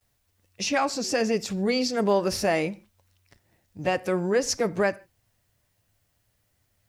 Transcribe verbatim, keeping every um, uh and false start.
She also says it's reasonable to say that the risk of breast